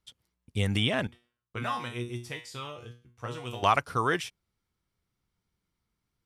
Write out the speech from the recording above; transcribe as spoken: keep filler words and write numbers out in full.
in the end. But no, man, it, it takes a president with a lot of courage